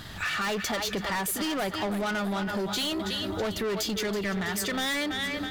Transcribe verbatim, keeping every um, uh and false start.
high touch capacity, like a one-on-one coaching or through a teacher leader mastermind,